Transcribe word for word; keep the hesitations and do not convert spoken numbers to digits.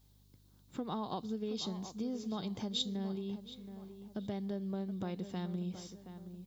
From our observations, this is not intentionally abandonment by the families.